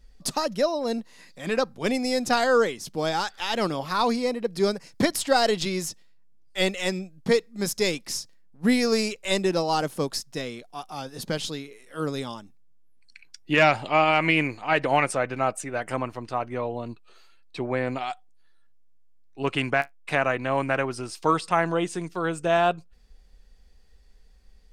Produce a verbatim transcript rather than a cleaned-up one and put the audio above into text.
Todd Gilliland ended up winning the entire race. Boy, I, I don't know how he ended up doing that. Pit strategies and, and pit mistakes really ended a lot of folks' day, uh, especially early on. Yeah, uh, I mean, I honestly I did not see that coming from Todd Gilliland to win. Uh, looking back, had I known that it was his first time racing for his dad,